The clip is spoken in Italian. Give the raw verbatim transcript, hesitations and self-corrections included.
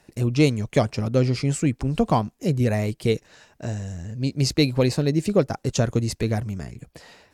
eugenio chiocciola dojoshinsui punto com e direi che eh, mi, mi spieghi quali sono le difficoltà e cerco di spiegarmi meglio.